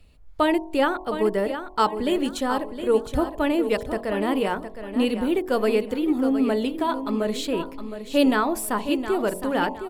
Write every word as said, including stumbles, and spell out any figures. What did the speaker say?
पण त्या अगोदर आपले विचार रोखठोकपणे व्यक्त करणाऱ्या निर्भीड कवयित्री म्हणून मल्लिका अमर शेख हे नाव साहित्य वर्तुळात